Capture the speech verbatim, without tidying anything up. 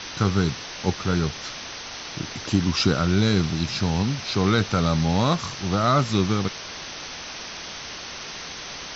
כבד או כליות. כאילו שהלב ראשון שולט על המוח, ואז זה עובר